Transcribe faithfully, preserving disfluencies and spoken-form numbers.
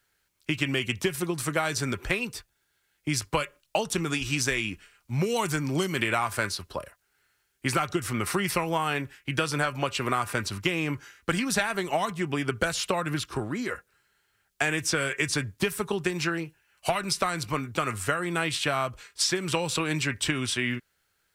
He can make it difficult for guys in the paint. He's but ultimately he's a more than limited offensive player. He's not good from the free throw line. He doesn't have much of an offensive game, but he was having arguably the best start of his career. And it's a it's a difficult injury. Hartenstein's been, done a very nice job. Sims also injured too, so you